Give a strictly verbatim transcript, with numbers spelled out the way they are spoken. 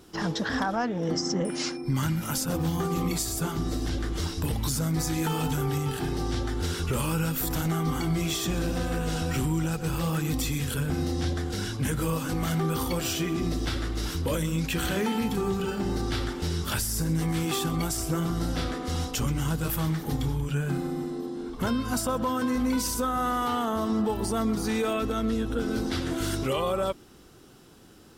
همچه خبری نیستش. من عصبانی نیستم، بغضم زیاده میغه، راه رفتنم همیشه رو لبه های تیغه، نگاه من به خورشید با این که خیلی دوره، خسته نمیشم اصلا چون هدفم عبوره. من عصبانی نیستم، بغضم زیاده میغه، راه رفتنم